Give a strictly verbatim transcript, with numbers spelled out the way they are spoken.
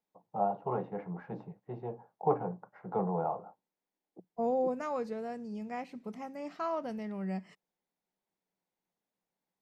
啊，做了一些什么事情，这些过程是更重要的。哦，那我觉得你应该是不太内耗的那种人。